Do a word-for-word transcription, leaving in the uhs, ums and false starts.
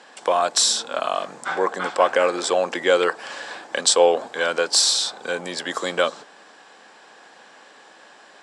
spots, um, working the puck out of the zone together, and so yeah, that's that needs to be cleaned up.